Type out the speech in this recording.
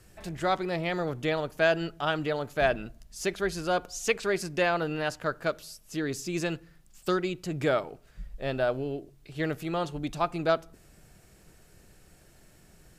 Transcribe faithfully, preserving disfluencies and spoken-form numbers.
To Dropping the Hammer with Daniel McFadden. I'm Daniel McFadden. Six races up, six races down in the NASCAR Cup Series season, thirty to go. And uh, we'll here in a few months we'll be talking about